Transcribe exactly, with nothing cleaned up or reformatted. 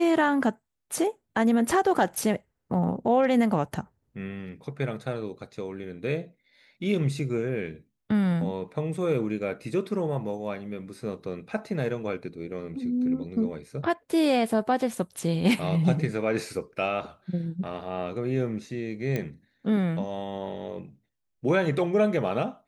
커피랑 같이? 아니면 차도 같이 어, 어울리는 것 같아. 음, 커피랑 차도 같이 어울리는데, 이 음식을, 음. 어, 평소에 우리가 디저트로만 먹어? 아니면 무슨 어떤 파티나 이런 거 할 때도 이런 음식들을 음, 먹는 경우가 있어? 파티에서 빠질 수 없지. 아, 파티에서 빠질 수 없다. 음. 아하, 그럼 이 음식은, 음. 어, 모양이 동그란 게 많아?